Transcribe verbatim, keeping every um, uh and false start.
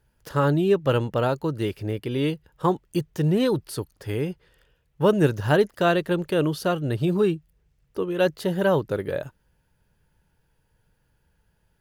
स्थानीय परंपरा को देखने के लिए हम इतने उत्सुक थे, वह निर्धारित कार्यक्रम के अनुसार नहीं हुई तो मेरा चेहरा उतर गया।